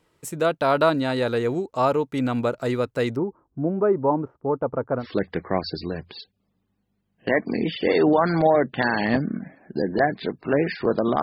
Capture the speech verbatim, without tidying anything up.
ಿಸಿದ ಟಾಡಾ ನ್ಯಾಯಾಲಯವು ಆರೋಪಿ ನಂಬರ್ ಐವತ್ತೈದು, ಮುಂಬೈ ಬಾಂಬ್ ಸ್ಫೋಟ ಪ್ರಕರಣ